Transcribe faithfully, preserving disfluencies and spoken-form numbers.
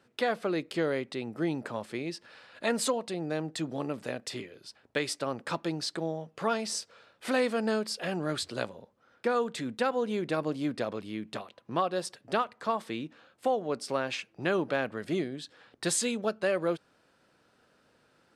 carefully curating green coffees and sorting them to one of their tiers, based on cupping score, price, flavor notes, and roast level. Go to www.modest.coffee forward slash no bad reviews to see what their roast